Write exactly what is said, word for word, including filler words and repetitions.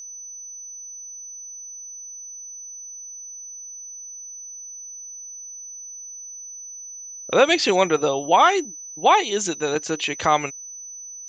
That makes me wonder though, why why is it that it's such a common